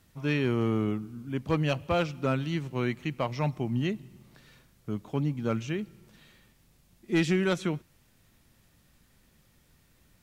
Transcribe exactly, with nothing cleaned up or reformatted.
Euh, les premières pages d'un livre écrit par Jean Pommier, euh, Chronique d'Alger, et j'ai eu la surprise